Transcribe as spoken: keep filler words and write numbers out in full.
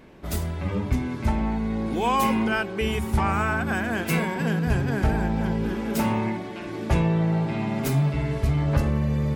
Won't that be fine?